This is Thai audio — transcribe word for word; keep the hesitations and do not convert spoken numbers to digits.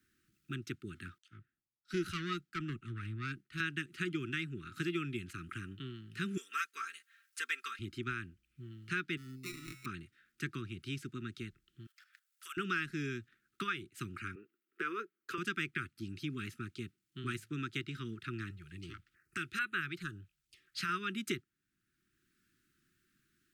มันจะปวดอ่ะคือเขากำหนดเอาไว้ว่าถ้าถ้าโยนได้หัวเขาจะโยนเหรียญสามครั้งถ้าหัวมากกว่าเนี่ยจะเป็นก่อเหตุที่บ้านถ้าเป็นกว่าเนี่ยจะก่อเหตุที่ซูเปอร์มาร์เก็ตผลออกมาคือก้อยสองครั้งแต่ว่าเขาจะไปกราดยิงที่ไวส์มาร์เก็ตไวส์ซูเปอร์มาร์เก็ตที่เขาทำงานอยู่นั่นเองตัดภาพมาไม่ทันเช้าวันที่เจ็ด